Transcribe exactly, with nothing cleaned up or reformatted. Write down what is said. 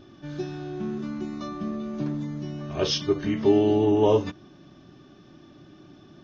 Ask the people of